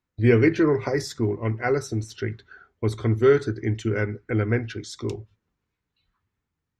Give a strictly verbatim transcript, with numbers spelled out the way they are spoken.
The original high school on Allison Street was converted into an elementary school.